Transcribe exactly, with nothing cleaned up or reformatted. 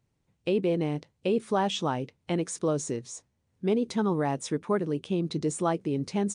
A bayonet, a flashlight, and explosives. Many tunnel rats reportedly came to dislike the intense